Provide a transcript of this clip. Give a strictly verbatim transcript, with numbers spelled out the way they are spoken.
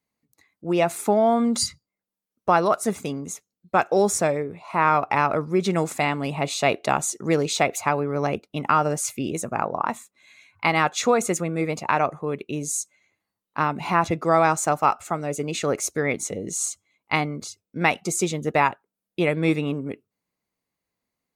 We are formed by lots of things, but also how our original family has shaped us really shapes how we relate in other spheres of our life. And our choice as we move into adulthood is um, how to grow ourselves up from those initial experiences and make decisions about, you know, moving in